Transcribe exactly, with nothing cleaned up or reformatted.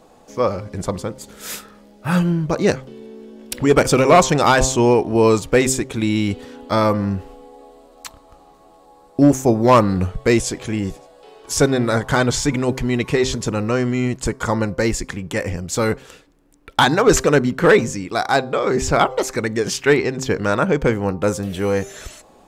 fur in some sense. Um, but yeah, we are back. So the last thing I saw was basically um, All For One basically sending a kind of signal communication to the Nomu to come and basically get him. So I know it's gonna be crazy, like I know, so I'm just gonna get straight into it, man. I hope everyone does enjoy.